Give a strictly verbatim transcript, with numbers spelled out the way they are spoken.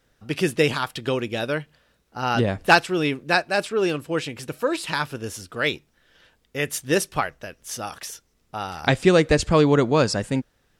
because they have to go together. Uh, yeah. That's really that that's really unfortunate because the first half of this is great. It's this part that sucks. Uh, I feel like that's probably what it was. I think